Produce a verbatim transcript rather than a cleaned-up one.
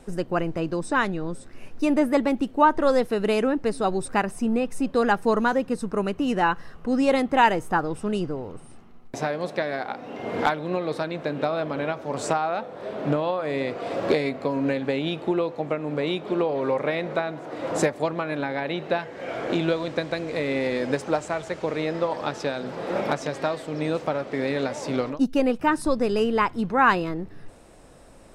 de cuarenta y dos años, quien desde el veinticuatro de febrero empezó a buscar sin éxito la forma de que su prometida pudiera entrar a Estados Unidos. Sabemos que a, a algunos los han intentado de manera forzada, ¿no? Eh, eh, con el vehículo, compran un vehículo o lo rentan, se forman en la garita y luego intentan eh, desplazarse corriendo hacia, el, hacia Estados Unidos para pedir el asilo, ¿no? Y que en el caso de Leila y Brian,